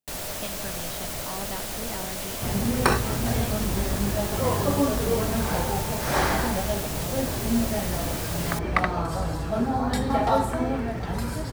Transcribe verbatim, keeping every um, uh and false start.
information all about food allergy and food.